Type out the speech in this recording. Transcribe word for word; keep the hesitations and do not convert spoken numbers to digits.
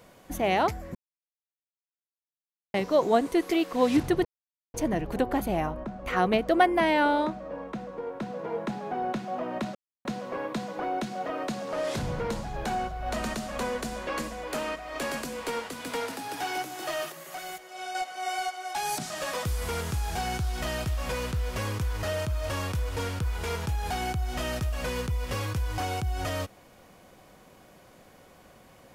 하세요. 알고 원 투 쓰리 고 유튜브 채널을 구독하세요. 다음에 또 만나요.